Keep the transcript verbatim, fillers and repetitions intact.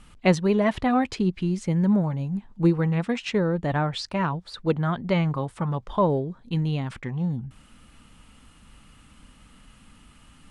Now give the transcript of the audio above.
As we left our teepees in the morning, we were never sure that our scalps would not dangle from a pole in the afternoon.